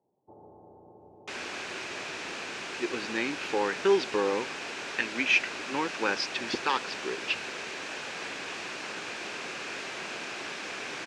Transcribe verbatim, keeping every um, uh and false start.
It was named for Hillsborough and reached northwest to Stocksbridge.